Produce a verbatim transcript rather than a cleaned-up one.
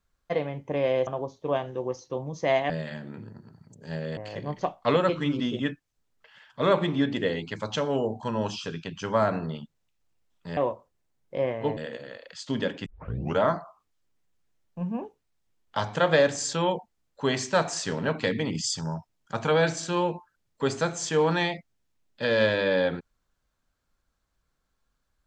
mentre stanno costruendo questo museo. Ehm, eh, Eh, non ok. so, tu Allora che quindi dici? io, allora quindi io direi che facciamo conoscere che Giovanni Oh, eh, eh, studia architettura mhm. attraverso questa azione. Ok, benissimo. Attraverso questa azione, eh,